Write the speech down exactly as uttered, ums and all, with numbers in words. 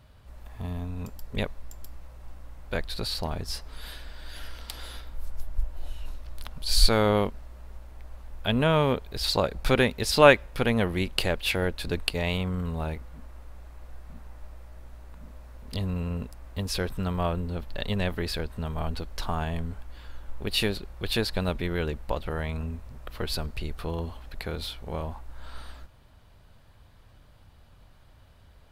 And yep, back to the slides. So I know it's like putting it's like putting a recapture to the game, like in in certain amount of in every certain amount of time, which is which is gonna be really bothering for some people, because well,